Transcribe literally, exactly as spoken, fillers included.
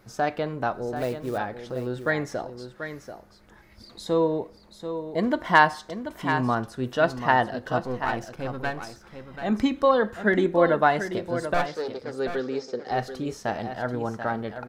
Second, that will Second, make you actually lose, you brain actually lose brain cells. So, so in the past, in the past few months, we just had a couple of Ice Cave events, and people are pretty bored of Ice Caves, especially because they've released an S T set and everyone grinded